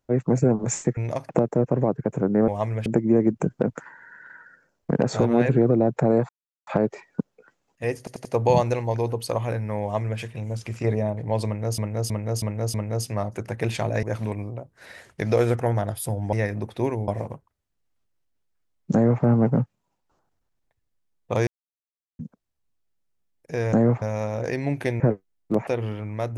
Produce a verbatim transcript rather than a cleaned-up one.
شايف مثلا مسك من اكتر. بتاع تلات أربع دكاترة، إن هي هو عامل مشاكل. مادة كبيرة جدا، فاهم؟ من أسوأ انا مواد يا الرياضة ريت اللي عدت عليا في حياتي. يا ريت تطبقوا عندنا الموضوع ده بصراحه، لانه عامل مشاكل لناس كتير. يعني معظم الناس من الناس من الناس من الناس من الناس ما بتتكلش على اي، بياخدوا ال... يبداوا يذاكروا مع نفسهم بقى، الدكتور وبره بقى. أيوة فاهمك أه. طيب. آه، أيوة آه، ايه ممكن فاهمك. اكتر ماده